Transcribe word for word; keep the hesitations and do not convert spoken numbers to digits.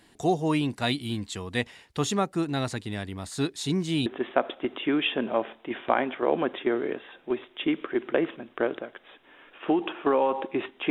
広報委員会委員長で豊島区長崎にあります新寺院。 The substitution of defined raw materials with cheap replacement products. Food fraud is